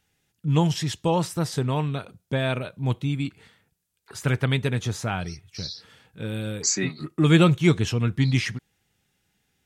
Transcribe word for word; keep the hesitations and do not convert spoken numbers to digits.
non si sposta se non per motivi strettamente necessari. Cioè, eh, sì. Lo vedo anch'io che sono il più indisciplinato